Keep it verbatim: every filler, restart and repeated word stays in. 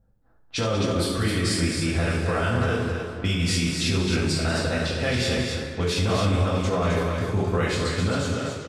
Joe was previously the head of brand at B B C's Children's and Education, where she not only helped drive the corporation's commercial